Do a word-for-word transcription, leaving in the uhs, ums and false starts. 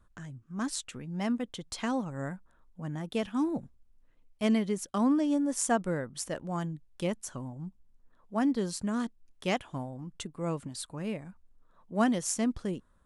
I must remember to tell her when I get home. And it is only in the suburbs that one gets home. One does not get home to Grosvenor Square. One is simply